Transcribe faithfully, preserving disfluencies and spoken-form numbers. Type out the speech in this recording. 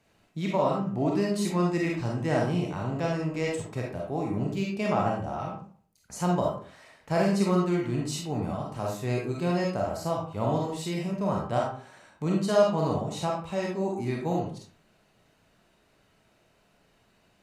이 번 모든 직원들이 반대하니 안 가는 게 좋겠다고 용기 있게 말한다. 삼 번 다른 직원들 눈치 보며 다수의 의견에 따라서 영혼 없이 행동한다. 문자 번호 샵 팔구일공